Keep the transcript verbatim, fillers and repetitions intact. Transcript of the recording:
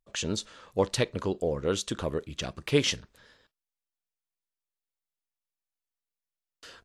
instructions or technical orders to cover each application.